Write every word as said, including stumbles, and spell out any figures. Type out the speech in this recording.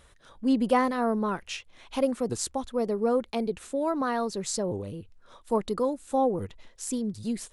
We began our march, heading for the spot where the road ended four miles or so away, for to go forward seemed useless.